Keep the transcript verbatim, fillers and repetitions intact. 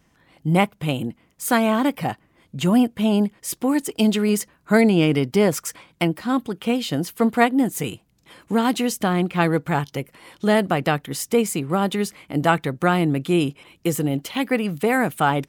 neck pain, sciatica, joint pain, sports injuries, herniated discs, and complications from pregnancy. Rogers Stein Chiropractic, led by Doctor Stacy Rogers and Doctor Brian McGee, is an Integrity-verified